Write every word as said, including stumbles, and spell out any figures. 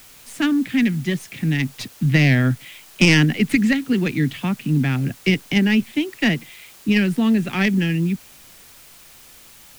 some kind of disconnect there. And it's exactly what you're talking about. It, and I think that, you know, as long as I've known, and you